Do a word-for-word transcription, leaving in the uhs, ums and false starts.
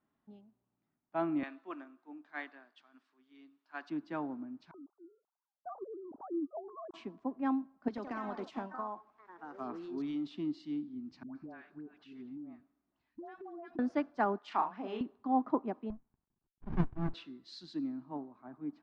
音。当年不能公开的傳福音，他就叫我們唱傳福音，佢就教我哋唱歌，把福音訊息隱藏在歌曲裏面，信息就藏喺歌曲入邊。歌曲四十年後我還會唱。